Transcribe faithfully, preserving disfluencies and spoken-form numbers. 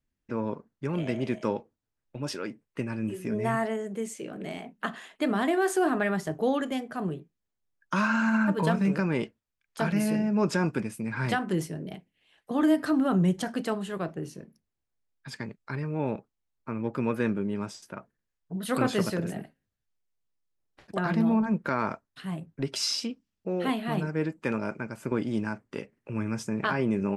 ど、読んでみるえと面白いってなるんですよー、なね。るですよね。あ、でもあれはすごいハマりました。ゴールデンカムイ。多あー、ゴールデンカ分ジャンプムイ。ジャンあプですよね。れもジャンプですね。はい。ジャンプですよね。ゴールデンカムイはめちゃくちゃ面白かったです。確かに。あれも、あの、僕も全部見ました。面白かったで面白かったですね。すよね。あれもなあの、んか、はい。歴史をはいはい。学べるってのが、なんかすごいいいなって思いましたね。アイあ、ヌの